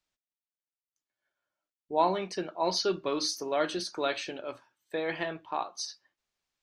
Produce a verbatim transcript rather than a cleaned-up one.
Wallington also boasts the largest collection of Fareham pots.